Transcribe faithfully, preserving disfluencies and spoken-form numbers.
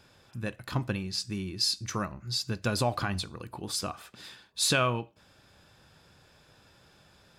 that accompanies these drones that does all kinds of really cool stuff. So